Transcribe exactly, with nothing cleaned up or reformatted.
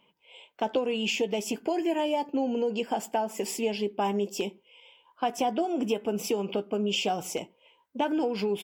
который еще до сих пор, вероятно, у многих остался в свежей памяти, хотя дом, где пансион тот помещался, давно уже